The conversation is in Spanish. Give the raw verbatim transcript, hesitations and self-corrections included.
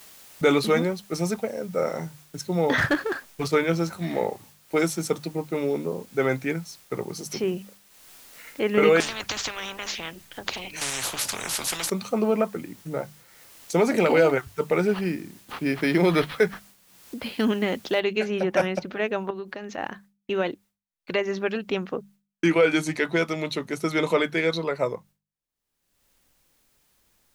De los Ujú. sueños, pues haz de cuenta. Es como, los sueños es como, puedes hacer tu propio mundo de mentiras, pero pues es tu... Sí, el Pero único eh, límite es tu imaginación. Ok. eh, justo eso, se me está antojando ver la película. Se me hace que la voy a Ok. ver. ¿Te parece si, si seguimos después? De una, claro que sí, yo también estoy por acá un poco cansada. Igual, gracias por el tiempo. Igual, Jessica, cuídate mucho, que estés bien, ojalá y te hayas relajado.